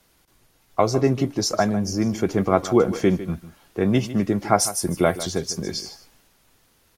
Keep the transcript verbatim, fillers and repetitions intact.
Außerdem gibt es einen Sinn für Temperaturempfinden, der nicht mit dem Tastsinn gleichzusetzen ist.